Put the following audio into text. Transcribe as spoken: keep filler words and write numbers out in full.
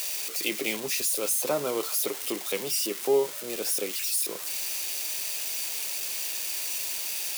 и преимущества страновых структур Комиссии по миростроительству.